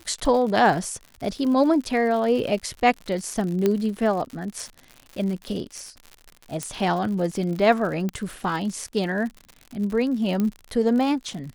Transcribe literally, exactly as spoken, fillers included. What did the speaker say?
Brooks told us that he momentarily expected some new developments in the case, as Helen was endeavoring to find Skinner and bring him to the mansion.